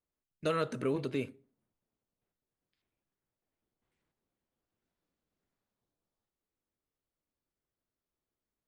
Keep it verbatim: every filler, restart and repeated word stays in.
No, no, te pregunto a ti.